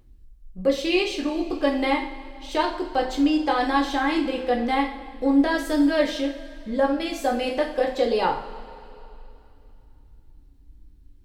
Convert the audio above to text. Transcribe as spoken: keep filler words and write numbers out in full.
बशेश रूप कन्नै शक पच्छमी तानाशाहें दे कन्नै उं'दा संघर्श लम्मे समें तक्कर चलेआ।